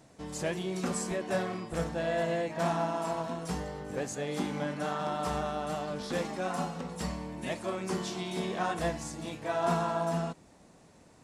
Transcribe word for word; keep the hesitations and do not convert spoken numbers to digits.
Celým světem protéká bezejmenná řeka, nekončí a nevzniká.